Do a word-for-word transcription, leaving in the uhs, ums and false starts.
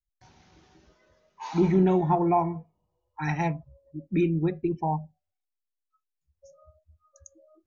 Do you know how long I have been waiting for?